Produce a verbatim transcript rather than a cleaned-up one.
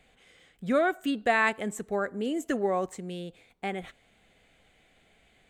Your feedback and support means the world to me, and it